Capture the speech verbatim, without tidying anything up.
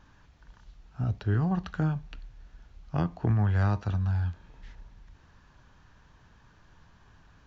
отвертка аккумуляторная.